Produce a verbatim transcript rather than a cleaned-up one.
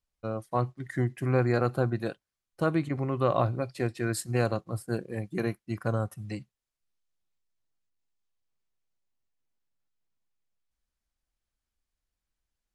e, farklı kültürler yaratabilir. Tabii ki bunu da ahlak çerçevesinde yaratması e, gerektiği kanaatindeyim.